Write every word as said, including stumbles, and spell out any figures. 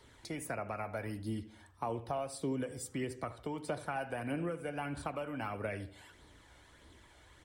چې سره برابرېږي او تاسو له اس پی اس پښتو څخه د نن ورځې لاند خبرونه اورئ.